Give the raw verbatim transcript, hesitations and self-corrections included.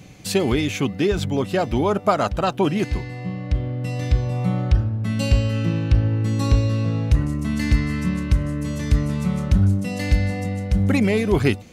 Seu eixo desbloqueador para Tratorito. Primeiro retire